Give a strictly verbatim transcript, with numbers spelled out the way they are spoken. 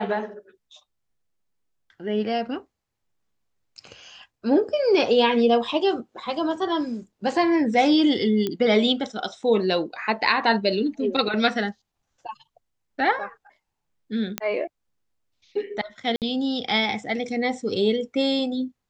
لعبة. زي لعبة. ممكن. يعني لو حاجة حاجة مثلا مثلا زي ال- البلالين بتاعت الأطفال، لو حد قاعد على البالون ايوه، بتنفجر مثلا. صح؟ صح. امم ايوه. طب خليني آه، أسألك أنا سؤال تاني.